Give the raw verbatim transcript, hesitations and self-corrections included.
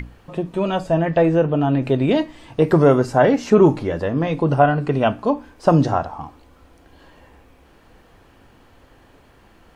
क्यों ना सैनिटाइजर बनाने के लिए एक व्यवसाय शुरू किया जाए। मैं एक उदाहरण के लिए आपको समझा रहा हूं।